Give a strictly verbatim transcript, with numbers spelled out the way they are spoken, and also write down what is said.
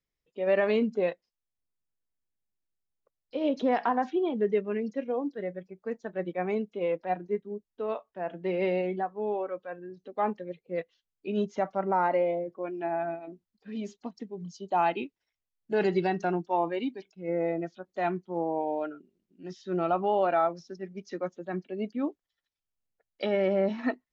che veramente e che alla fine lo devono interrompere perché questa praticamente perde tutto, perde il lavoro, perde tutto quanto perché inizia a parlare con, eh, con gli spot pubblicitari. Loro diventano poveri perché nel frattempo non- nessuno lavora, questo servizio costa sempre di più. E